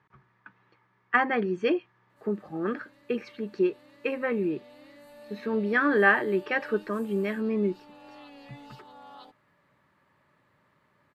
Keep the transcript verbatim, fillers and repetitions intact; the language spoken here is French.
Analyser, comprendre, expliquer, évaluer. Ce sont bien là les quatre temps d'une herméneutique.